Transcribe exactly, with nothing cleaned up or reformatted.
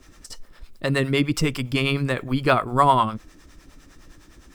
and then maybe take a game that we got wrong